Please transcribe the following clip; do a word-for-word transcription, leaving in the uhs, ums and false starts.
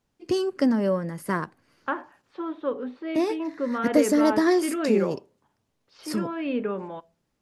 ピンクのようなさ、あ、そうそう、薄いね、ピンクもあれ私あれば、大好白い色。き。そう。白い色も。